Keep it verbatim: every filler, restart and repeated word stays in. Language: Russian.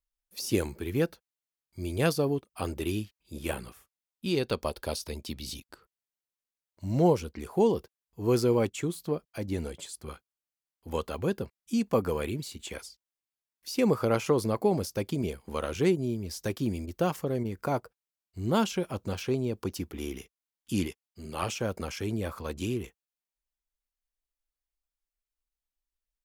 Всем привет! Меня зовут Андрей Янов, и это подкаст «Антибзик». Может ли холод вызывать чувство одиночества? Вот об этом и поговорим сейчас. Все мы хорошо знакомы с такими выражениями, с такими метафорами, как «наши отношения потеплели» или «наши отношения охладели».